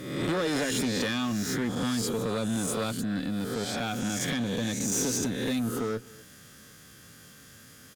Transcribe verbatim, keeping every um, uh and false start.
L A is actually down three points with eleven minutes left in, in the first half, and that's kind of been a consistent thing for